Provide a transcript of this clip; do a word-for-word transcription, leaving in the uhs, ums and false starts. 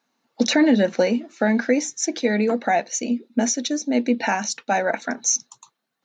Alternatively, for increased security or privacy, messages may be passed by reference.